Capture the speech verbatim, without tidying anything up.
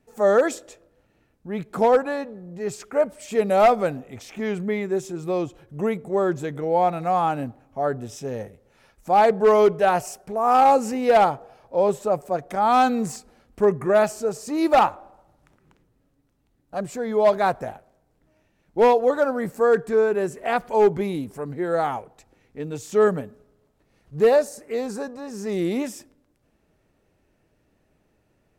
First, recorded description of, and excuse me, this is those Greek words that go on and on and hard to say. Fibrodysplasia ossificans progressiva. I'm sure you all got that. Well, we're going to refer to it as F O B from here out in the sermon. This is a disease